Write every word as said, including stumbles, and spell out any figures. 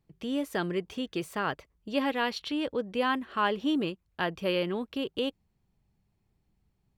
जीवविद्या समृद्धि के साथ यह राष्ट्रीय उद्यान हाल ही में अध्ययनों के एक